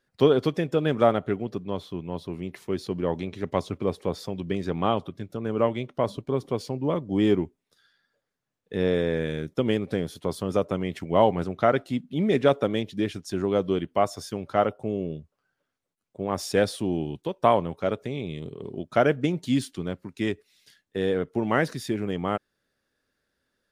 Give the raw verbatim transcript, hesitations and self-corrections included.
Tô, eu tô tentando lembrar, na pergunta do nosso, nosso ouvinte foi sobre alguém que já passou pela situação do Benzema, eu tô tentando lembrar alguém que passou pela situação do Agüero. É, também não tem uma situação exatamente igual, mas um cara que imediatamente deixa de ser jogador e passa a ser um cara com, com acesso total, né? O cara tem, o cara é bem quisto, né? Porque é, por mais que seja o Neymar,